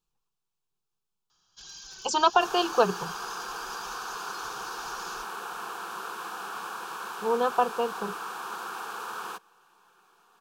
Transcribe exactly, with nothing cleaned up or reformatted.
Es una parte del cuerpo. Una parte del cuerpo.